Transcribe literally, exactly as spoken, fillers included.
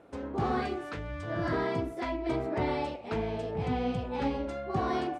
Point, the line segment ray, A, A, A. Point,